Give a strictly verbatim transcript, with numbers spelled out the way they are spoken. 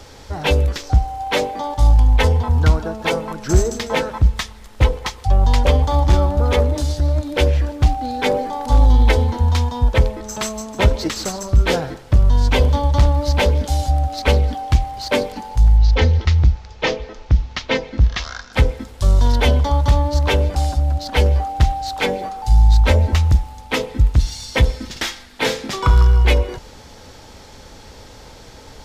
Know that I'm a dreadlock. Your mommy say you shouldn't deal with me, but it's alright.